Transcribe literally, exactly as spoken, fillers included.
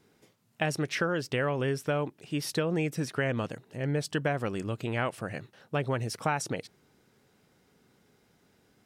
As mature as Daryl is, though, he still needs his grandmother and Mister Beverly looking out for him, like when his classmates